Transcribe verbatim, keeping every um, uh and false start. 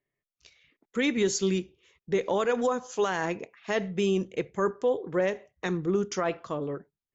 Previously, the Ottawa flag had been a purple, red, and blue tricolor.